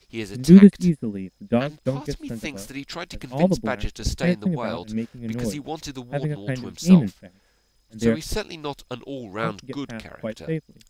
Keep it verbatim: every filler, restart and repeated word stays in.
He is attacked, do this easily. The dogs and don't part get of me thinks that he tried to convince Badger to stay in the wild because he wanted the warden all to himself. So he's certainly not an all-round good character.